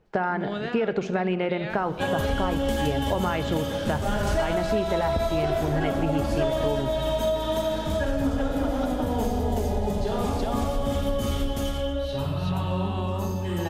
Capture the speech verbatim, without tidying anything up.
Tämän tiedotusvälineiden kautta kaikkien omaisuutta, aina siitä lähtien, kun hänet vihittiin.